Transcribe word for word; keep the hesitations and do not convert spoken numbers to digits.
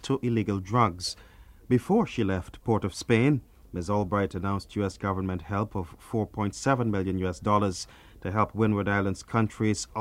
to illegal drugs. Before she left Port of Spain, Miz Albright announced U S government help of four point seven million U S dollars to help Windward Islands countries